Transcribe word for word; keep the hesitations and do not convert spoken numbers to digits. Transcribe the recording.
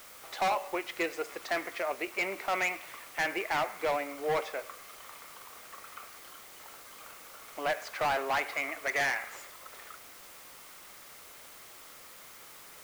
top, which gives us the temperature of the incoming and the outgoing water. Let's try lighting the gas.